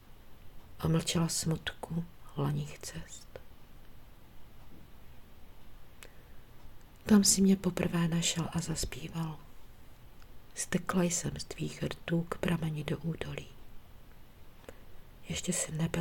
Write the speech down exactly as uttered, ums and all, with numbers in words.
a mlčela smutku laních cest. Tam si mě poprvé našel a zaspíval. Stekla jsem z tvých rtů k prameni do údolí. Ještě si nebyl